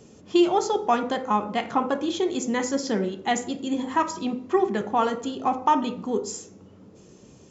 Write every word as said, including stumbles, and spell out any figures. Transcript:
He also pointed out that competition is necessary as it, it helps improve the quality of public goods.